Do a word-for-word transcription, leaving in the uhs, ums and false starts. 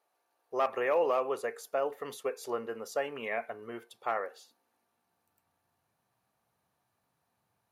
Labriola was expelled from Switzerland in the same year and moved to Paris.